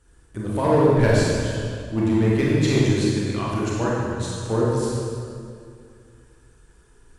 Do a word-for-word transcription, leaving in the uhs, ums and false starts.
In the following passage, would you make any changes in the author's markings for this?